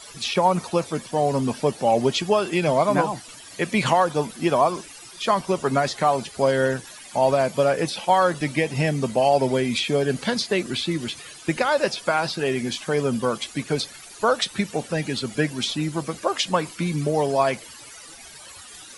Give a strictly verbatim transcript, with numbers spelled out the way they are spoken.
Sean Clifford throwing him the football, which was, you know, I don't no. know. It'd be hard to, you know, I, Sean Clifford, nice college player, all that, but it's hard to get him the ball the way he should. And Penn State receivers, the guy that's fascinating is Treylon Burks, because Burks people think is a big receiver, but Burks might be more like